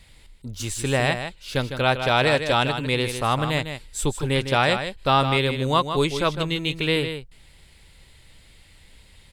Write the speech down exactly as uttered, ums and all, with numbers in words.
जिसलै शंकराचार्य अचानक मेरे सामनै सुखने च आए तां मेरे मुंहा कोई शब्द नेईं निकले।